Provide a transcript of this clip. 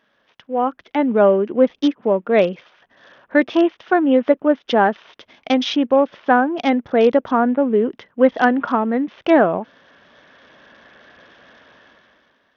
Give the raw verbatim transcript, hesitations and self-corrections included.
walked and rode with equal grace. Her taste for music was just, and she both sung and played upon the lute with uncommon skill.